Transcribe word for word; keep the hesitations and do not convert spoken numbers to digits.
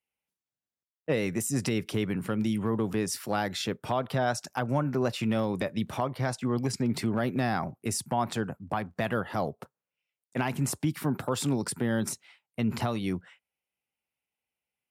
Hey, this is Dave Cabin from the RotoViz flagship podcast. I wanted to let you know that the podcast you are listening to right now is sponsored by BetterHelp. And I can speak from personal experience and tell you